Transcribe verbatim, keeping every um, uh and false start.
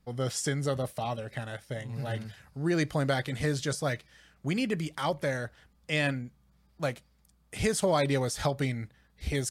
the sins of the father kind of thing, mm-hmm. like really pulling back. And his just like, we need to be out there. And like his whole idea was helping his